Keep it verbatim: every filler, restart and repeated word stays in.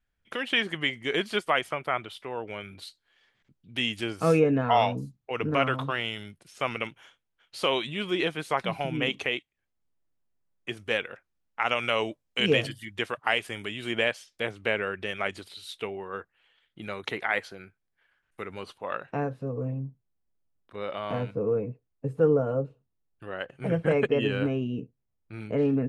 Cream cheese can be good. It's just like sometimes the store ones be Oh just yeah, off, no, or the no. buttercream. Some of them. So usually, if it's like a homemade Mhm. cake, it's better. I don't know if they Yeah. just use different icing, but usually that's that's better than like just a store, you know, cake icing for the most part. Absolutely. But um, Absolutely. It's the love right, and the fact that it's yeah. made. Mm. It ain't been